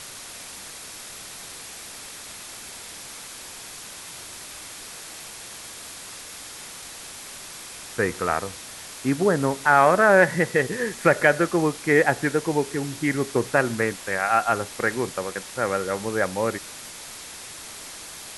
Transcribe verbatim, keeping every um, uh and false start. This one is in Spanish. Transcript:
Sí, claro. Y bueno, ahora sacando como que, haciendo como que un giro totalmente a, a las preguntas, porque tú sabes, hablamos de amor y